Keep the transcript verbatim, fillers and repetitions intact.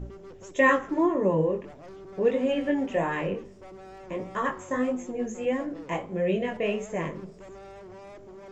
Strathmore Road, Woodhaven Drive, and Art Science Museum at Marina Bay Sands.